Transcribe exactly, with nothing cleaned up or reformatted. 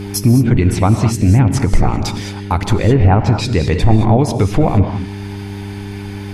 ist nun für den zwanzigsten März geplant. Aktuell härtet der Beton aus, bevor am